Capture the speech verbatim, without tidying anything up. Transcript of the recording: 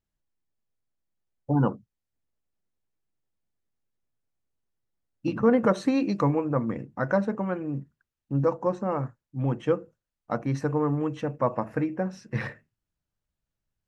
Bueno, icónico sí y común también. Acá se comen dos cosas mucho. Aquí se comen muchas papas fritas